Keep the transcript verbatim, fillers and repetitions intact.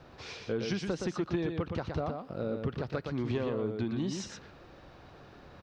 Euh, juste, juste à ses côtés, Paul Carta, euh, Paul Carta qui nous vient de Nice.